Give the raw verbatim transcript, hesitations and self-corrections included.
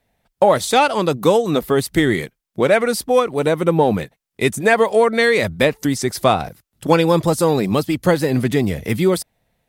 Or a shot on the goal in the first period. Whatever the sport, whatever the moment. It's never ordinary at Bet three sixty-five. twenty-one plus only. Must be present in Virginia. If you are...